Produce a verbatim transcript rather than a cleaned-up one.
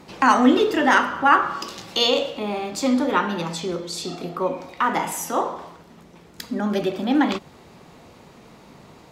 ha un litro d'acqua e eh, cento grammi di acido citrico. Adesso non vedete me, ma